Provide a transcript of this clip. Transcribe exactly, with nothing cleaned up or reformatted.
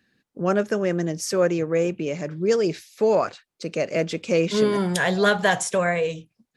one of the women in Saudi Arabia had really fought to get education. Mm, I love that story.